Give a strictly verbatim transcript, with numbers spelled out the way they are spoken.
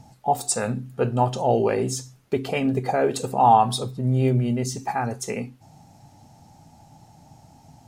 often, but not always, became the coat of arms of the new municipality.